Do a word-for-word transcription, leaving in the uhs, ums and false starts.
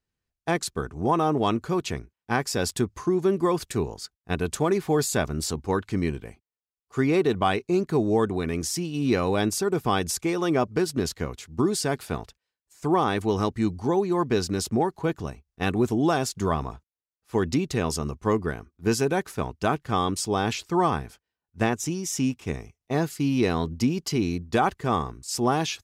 expert one-on-one coaching, access to proven growth tools, and a twenty-four seven support community. Created by Inc award-winning C E O and certified Scaling Up business coach Bruce Eckfeldt, Thrive will help you grow your business more quickly and with less drama. For details on the program, visit eckfeldt.com slash thrive. That's E-C-K-F-E-L-D-T dot com slash